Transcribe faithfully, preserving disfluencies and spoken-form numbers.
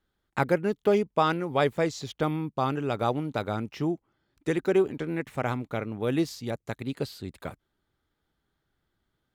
اگر نہٕ تۄہہِ پانہٕ واے فاے سسٹم پانہٕ لگاوُن تگان چھُ تیٚلہِ کٔرِو انٹرنیٹ فراہم کرن وٲلِس یا تکنیکس سۭتۍ کتھ ۔